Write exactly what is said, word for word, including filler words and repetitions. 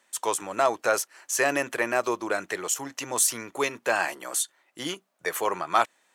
Los cosmonautas se han entrenado durante los últimos cincuenta años y, de forma más